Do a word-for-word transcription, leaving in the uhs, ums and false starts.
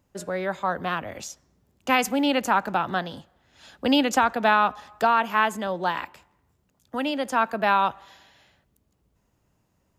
is where your heart matters. Guys, we need to talk about money. We need to talk about God has no lack. We need to talk about